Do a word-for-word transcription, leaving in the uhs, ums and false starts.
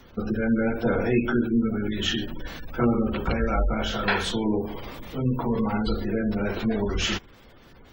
Az rendelettel a helyi közművelési feladatok ellátásáról szóló önkormányzati rendelet módosít.